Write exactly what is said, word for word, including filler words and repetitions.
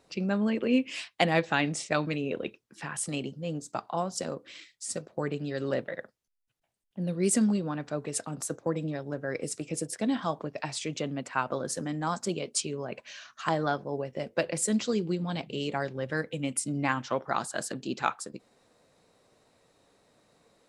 them lately. And I find so many like fascinating things, but also supporting your liver. And the reason we want to focus on supporting your liver is because it's going to help with estrogen metabolism, and not to get too like high level with it, but essentially we want to aid our liver in its natural process of detoxification.